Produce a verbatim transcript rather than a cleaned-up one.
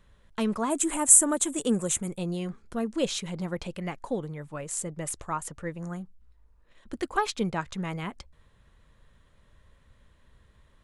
"I am glad you have so much of the Englishman in you, though I wish you had never taken that cold in your voice," said Miss Pross approvingly. "But the question, Doctor Manette?"